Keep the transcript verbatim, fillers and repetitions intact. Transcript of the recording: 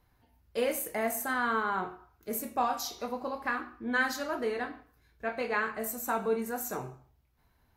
esse, essa, esse pote eu vou colocar na geladeira para pegar essa saborização.